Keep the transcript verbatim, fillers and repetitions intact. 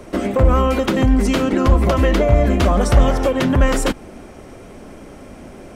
For all the things you do for me daily, gonna start spreading the message.